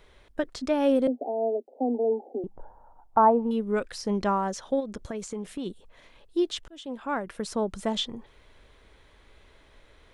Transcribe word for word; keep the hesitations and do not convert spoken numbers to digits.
But today it is all a trembling heap. Ivy, rooks, and daws hold the place in fee, each pushing hard for sole possession.